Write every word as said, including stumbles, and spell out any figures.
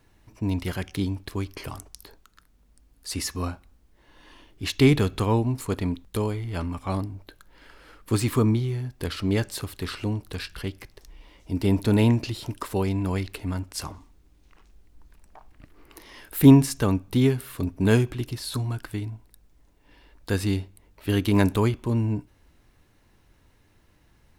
in der Gegend, wo ich gelernt. Es ist wahr. Ich stehe da drum vor dem Tal am Rand, wo sie vor mir der schmerzhafte Schlund erstreckt, in den unendlichen Qualen neu kämen zusammen. Finster und tief und nöbliges Sommer gewesen, dass ich, wie ich gegen einen Talbund